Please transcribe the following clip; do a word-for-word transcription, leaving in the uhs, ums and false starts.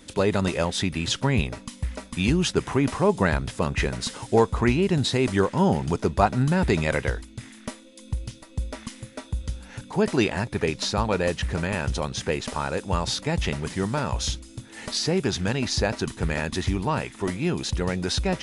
displayed on the L C D screen. Use the pre-programmed functions or create and save your own with the button mapping editor. Quickly activate Solid Edge commands on SpacePilot while sketching with your mouse. Save as many sets of commands as you like for use during the sketch.